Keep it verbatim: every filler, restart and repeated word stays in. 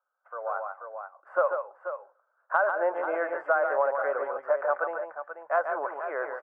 For a while. For a while. So, so how does an engineer decide they want to create a wheel tech company? As we will hear,